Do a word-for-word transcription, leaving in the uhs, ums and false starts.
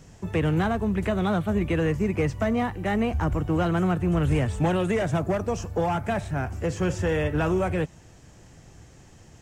Pero nada complicado, nada fácil, quiero decir, que España gane a Portugal. Manu Martín, buenos días. Buenos días, ¿a cuartos o a casa? Eso es eh, la duda que...